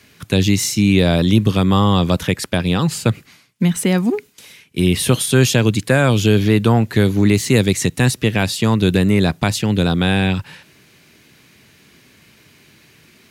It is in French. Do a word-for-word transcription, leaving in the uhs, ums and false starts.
partager si euh, librement votre expérience. Merci à vous. Et sur ce, chers auditeurs, je vais donc vous laisser avec cette inspiration de donner la passion de la mer